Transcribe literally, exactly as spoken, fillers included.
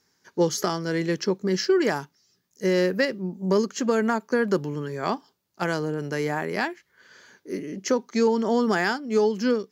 bostanlarıyla çok meşhur ya. E, ve balıkçı barınakları da bulunuyor aralarında yer yer. E, çok yoğun olmayan yolcu